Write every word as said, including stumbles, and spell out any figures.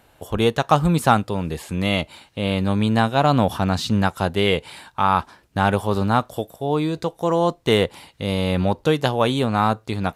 堀江貴文さんとのですね、えー、飲みながらのお話の中で、あ、なるほどな、こういうところって、えー、持っといた方がいいよなっていうふうな